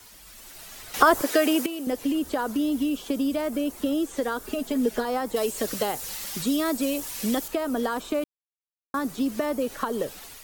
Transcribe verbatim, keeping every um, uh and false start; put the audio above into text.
हथकड़ी दी नकली चाबियें गी शरीरै दे केईं सराखें च लुकाया जाई सकदा ऐ, जि'यां जे नक्कै मलाशय जां जीबै दे ख'ल्ल।